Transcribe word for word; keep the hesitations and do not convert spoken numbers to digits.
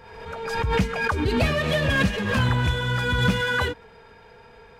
You get what you like, you want.